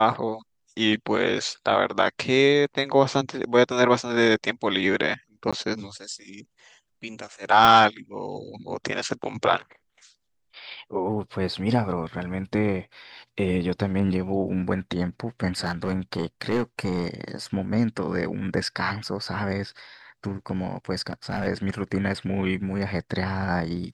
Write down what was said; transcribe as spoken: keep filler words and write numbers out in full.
trabajo y pues la verdad que tengo bastante, voy a tener bastante tiempo libre, entonces no sé si pinta hacer algo o tienes algún plan. Uh, pues mira, bro, realmente eh, yo también llevo un buen tiempo pensando en que creo que es momento de un descanso, ¿sabes? Tú como pues ca- sabes, mi rutina es muy, muy ajetreada y